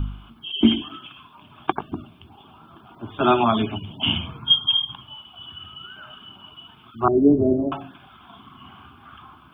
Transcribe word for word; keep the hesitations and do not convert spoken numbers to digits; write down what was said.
अस्सलाम वालेकुम भाइयों बहनों,